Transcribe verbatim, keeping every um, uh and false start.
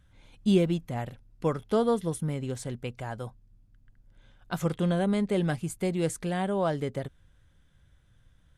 y evitar por todos los medios el pecado. Afortunadamente el magisterio es claro al determinar